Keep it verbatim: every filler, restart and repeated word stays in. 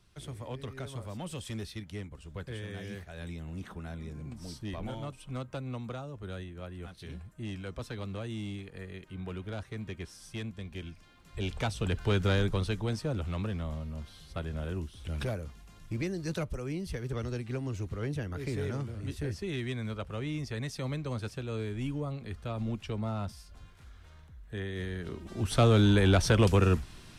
Caso, otros casos demás. famosos, sin decir quién, por supuesto, eh, una hija de alguien, un hijo de alguien muy sí, famoso. No, no, no tan nombrados, pero hay varios. Ah, que, ¿sí? Y lo que pasa es que cuando hay eh, involucrada gente que sienten que el, el caso les puede traer consecuencias, los nombres no, no salen a la luz. Claro. claro. Y vienen de otras provincias, ¿viste? Para no tener quilombo en sus provincias, me imagino, sí, ¿no? Sí, sí. sí, vienen de otras provincias. En ese momento, cuando se hacía lo de Diwan, estaba mucho más eh, usado el, el hacerlo por